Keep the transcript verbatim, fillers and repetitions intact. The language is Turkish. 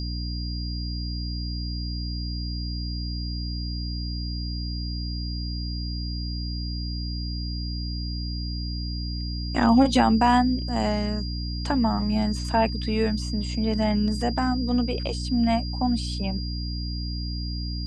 Ya hocam ben eee, tamam yani saygı duyuyorum sizin düşüncelerinize. Ben bunu bir eşimle konuşayım.